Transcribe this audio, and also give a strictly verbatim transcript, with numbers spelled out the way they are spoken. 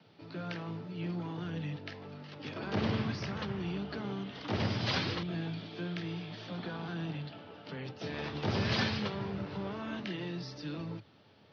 Got all you wanted. Yeah, I know it's time when you're gone. You'll never be forgotten. Pretend no one is to